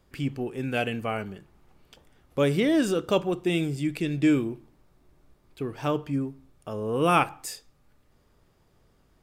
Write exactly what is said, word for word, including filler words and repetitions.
people in that environment. But here's a couple things you can do to help you a lot.